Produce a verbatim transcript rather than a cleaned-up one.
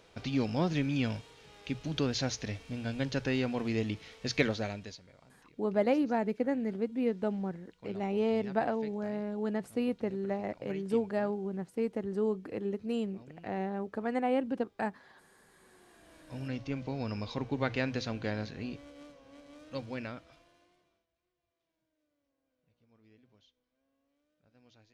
Tío, madre mía. Qué puto desastre. Venga, engánchate ahí a Morbidelli. Es que los de adelante se me van, tío. وبلاقي بعد كده ان البيت بيتدمر، العيال بقى و... ونفسية ال... الزوجة ونفسية الزوج الاتنين، آه وكمان العيال بتبقى. Aún hay tiempo. Bueno, mejor curva que antes, aunque así no es buena. Aquí Morbidelli, pues la hacemos así.